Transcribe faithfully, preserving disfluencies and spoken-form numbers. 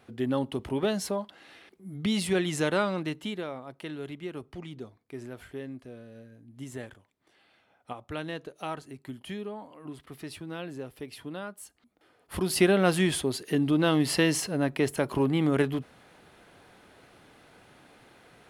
de Nantes-Province, visualizarà en détir aquella rivière polida, que és l'afluent d'Isère. A Planet Arts et Culture, els professionals i afeccionats frunciran les usos en donar un sens en aquest acrònim redut.